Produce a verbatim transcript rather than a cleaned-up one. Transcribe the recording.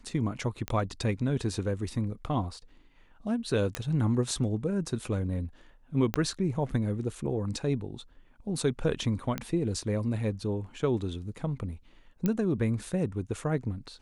Too much occupied to take notice of everything that passed, I observed that a number of small birds had flown in, and were briskly hopping over the floor and tables, also perching quite fearlessly on the heads or shoulders of the company, and that they were being fed with the fragments.